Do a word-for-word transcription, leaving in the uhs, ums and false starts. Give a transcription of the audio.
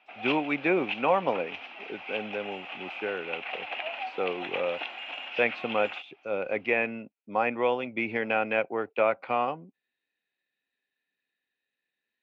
do what we do normally, and then we'll we'll share it out there. So uh, thanks so much uh, again. Mindrolling, be here now network dot com.